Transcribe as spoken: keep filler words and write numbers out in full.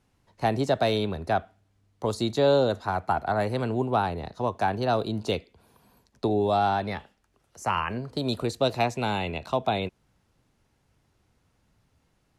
แทนที่จะไปเหมือนกับ procedure ผ่าตัดอะไรให้มันวุ่นวายเนี่ยเขาบอกการที่เรา inject ตัวเนี่ยสารที่มี CRISPR แคส ไนน์ เนี่ยเข้าไป